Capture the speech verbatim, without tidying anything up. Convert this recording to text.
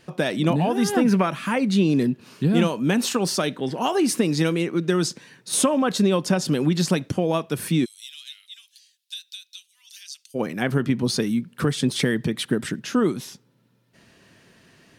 that, you know, yeah. all these things about hygiene and, yeah. you know, menstrual cycles, all these things, you know, I mean, it, there was so much in the Old Testament. We just like pull out the few, you know, and, you know, the, the, the world has a point. I've heard people say you Christians cherry pick scripture. Truth.